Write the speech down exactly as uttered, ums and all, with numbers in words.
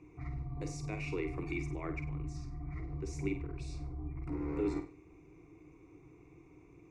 especially from these large ones, the sleepers. Those